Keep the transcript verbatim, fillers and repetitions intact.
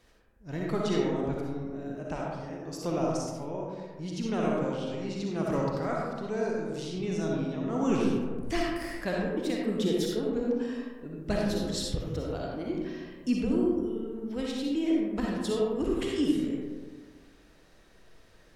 rękodzieło na pewnym etapie, to stolarstwo, jeździł na rowerze, jeździł na wrotkach, które w zimie zamieniał na łyżwy. Tak, Karolowicz jako dziecko był bardzo wysportowany i był właściwie bardzo ruchliwy.